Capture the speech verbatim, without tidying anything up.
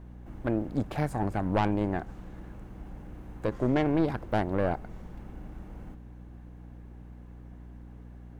มันอีกแค่สองสามวันเองอะแต่กูแม่งไม่อยากแต่งเลยอะ